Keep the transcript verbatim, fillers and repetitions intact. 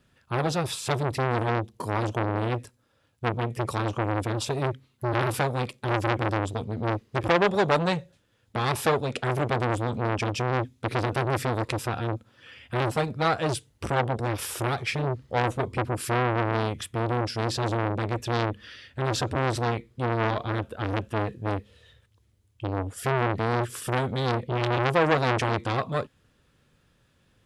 I was a seventeen-year-old Glasgow lad that went to Glasgow University, and I felt like everybody was looking at me. They probably weren't, but I felt like everybody was looking and judging me because I didn't feel like I fit in. And I think that is probably a fraction of what people feel when they experience racism and bigotry. And, and I suppose, like, you know, I had, I had the, the, you know, feeling beef throughout me, and I never really enjoyed that much.